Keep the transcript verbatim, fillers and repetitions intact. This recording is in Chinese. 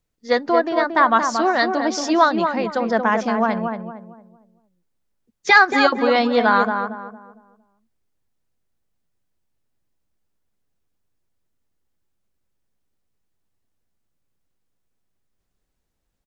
人多力量大嘛，所有人都会希望你可以中这八千万，你这样子又不愿意了。